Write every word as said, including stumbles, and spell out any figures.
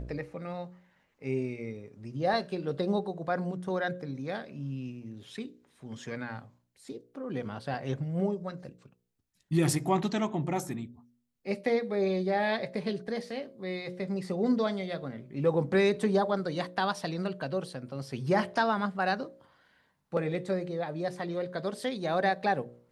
teléfono eh, diría que lo tengo que ocupar mucho durante el día y sí, funciona sin problema. O sea, es muy buen teléfono. ¿Y hace cuánto te lo compraste, Nico? Este, eh, ya, este es el trece, eh, este es mi segundo año ya con él. Y lo compré, de hecho, ya cuando ya estaba saliendo el catorce. Entonces ya estaba más barato por el hecho de que había salido el catorce y ahora, claro,